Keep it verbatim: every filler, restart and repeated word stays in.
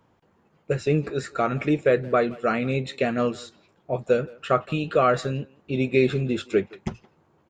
The sink is currently fed by drainage canals of the Truckee-Carson Irrigation District.